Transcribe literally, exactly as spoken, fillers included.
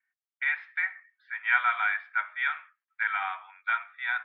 Este señala la estación de la abundancia